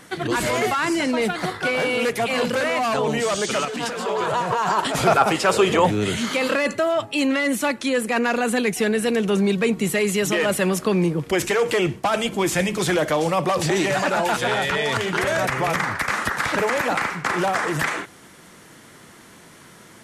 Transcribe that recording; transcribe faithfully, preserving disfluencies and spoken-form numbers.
Acompáñenme, que el reto... La ficha, soy, la ficha soy yo. Que el reto inmenso aquí es ganar las elecciones en el dos mil veintiséis y eso bien. Lo hacemos conmigo. Pues creo que el pánico escénico se le acabó. Un aplauso. Sí. Muy bien, sí. Muy bien, Pero venga, la...